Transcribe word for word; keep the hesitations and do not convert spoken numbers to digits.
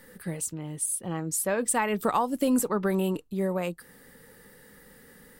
Christmas, and I'm so excited for all the things that we're bringing your way.